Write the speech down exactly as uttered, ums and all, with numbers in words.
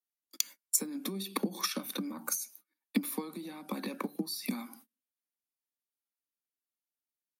Seinen Durchbruch schaffte Max im Folgejahr bei der Borussia.